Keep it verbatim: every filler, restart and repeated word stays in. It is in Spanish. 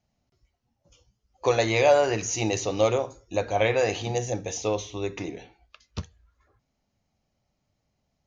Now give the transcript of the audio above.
Con la llegada del cine sonoro, la carrera de Hines empezó su declive.